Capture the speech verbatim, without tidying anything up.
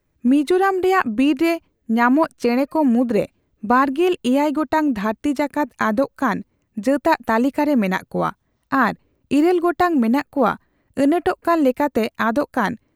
ᱢᱤᱡᱳᱨᱟᱢ ᱨᱮᱭᱟᱜ ᱵᱤᱨ ᱨᱮ ᱧᱟᱢᱚᱜ ᱪᱮᱬᱮ ᱠᱚ ᱢᱩᱫᱽᱨᱮ ᱵᱟᱨᱜᱮᱞ ᱮᱭᱟᱭ ᱜᱚᱴᱟᱝ ᱫᱷᱟᱹᱨᱛᱤᱡᱟᱠᱟᱛ ᱟᱫᱚᱜ ᱠᱟᱱ ᱡᱟᱹᱛᱟᱜ ᱛᱟᱹᱞᱤᱠᱟ ᱨᱮ ᱢᱮᱱᱟᱜ ᱠᱚᱣᱟ ᱟᱨ ᱤᱨᱟᱹᱞ ᱜᱚᱴᱟᱝ ᱢᱮᱱᱟᱜ ᱠᱚᱣᱟ ᱟᱹᱱᱟᱹᱴᱚᱜ ᱠᱟᱱ ᱞᱮᱠᱟᱛᱮ ᱟᱫᱚᱜ ᱠᱟᱱ